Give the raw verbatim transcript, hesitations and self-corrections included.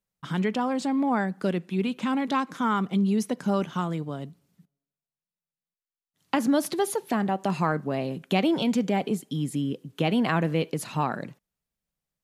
one hundred dollars or more, go to beauty counter dot com and use the code Hollywood. As most of us have found out the hard way, getting into debt is easy, getting out of it is hard.